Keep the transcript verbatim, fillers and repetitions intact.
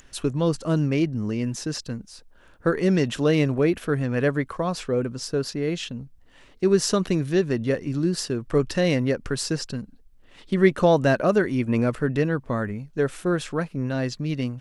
with most unmaidenly insistence. Her image lay in wait for him at every crossroad of association. It was something vivid yet elusive, protean yet persistent. He recalled that other evening of her dinner party, their first recognized meeting.